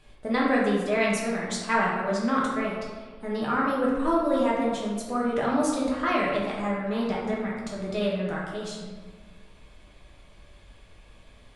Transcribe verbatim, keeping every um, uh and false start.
The number of these daring swimmers, however, was not great, and the army would probably have been transported almost entire if it had remained at Limerick till the day of embarkation.